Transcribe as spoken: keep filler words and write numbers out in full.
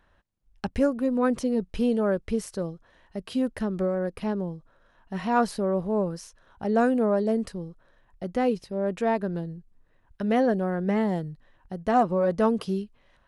A pilgrim wanting a pin or a pistol, a cucumber or a camel, a house or a horse, a loan or a lentil, a date or a dragoman, a melon or a man, a dove or a donkey,